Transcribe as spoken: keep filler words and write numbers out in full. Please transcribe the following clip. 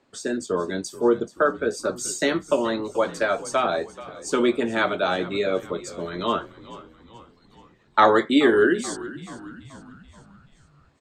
sense organs for the purpose of sampling what's outside so we can have an idea of what's going on. Our ears